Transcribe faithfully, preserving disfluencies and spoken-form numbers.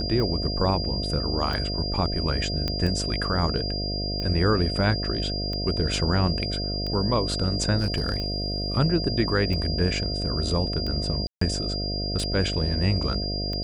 to deal with the problems that arise where population is densely crowded, and the early factories, with their surroundings, were most unsanitary. Under the degrading conditions that resulted in some places, especially in England,